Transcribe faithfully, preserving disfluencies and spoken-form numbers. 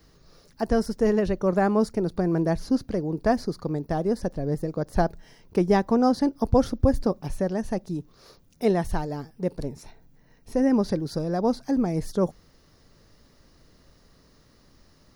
A todos ustedes les recordamos que nos pueden mandar sus preguntas, sus comentarios a través del WhatsApp que ya conocen o, por supuesto, hacerlas aquí en la sala de prensa. Cedemos el uso de la voz al maestro